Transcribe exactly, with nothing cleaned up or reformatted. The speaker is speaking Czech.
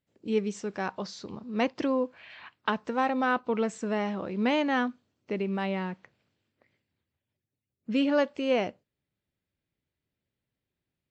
je vysoká osm metrů a tvar má podle svého jména, tedy maják. Výhled je